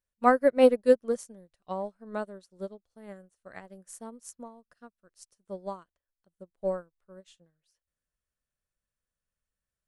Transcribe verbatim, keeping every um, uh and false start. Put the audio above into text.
Margaret made a good listener to all her mother's little plans for adding some small comforts to the lot of the poorer parishioners.